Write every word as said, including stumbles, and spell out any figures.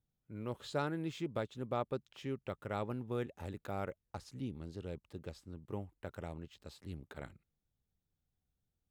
نۄقصانہٕ نِش بچنہٕ باپتھ چھِ ٹکراوَن وٲلۍ اہلکار اصلی منٛز رٲبطہٕ گژھَنہٕ برٛونٛہہ ٹکراونٕچ تسلیم کران۔